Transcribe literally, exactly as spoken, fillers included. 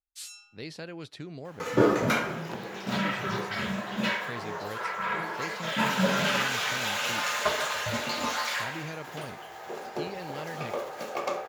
They said it was too morbid. Crazy Brits. They can't Bobby had a point. He and Leonard had